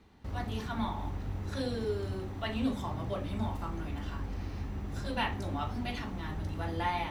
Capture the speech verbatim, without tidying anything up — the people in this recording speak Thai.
สวัสดีค่ะหมอคือวันนี้หนูขอมาบ่นให้หมอฟังหน่อยนะคะคือแบบหนูว่าเพิ่งไปทำงานวันนี้วันแรก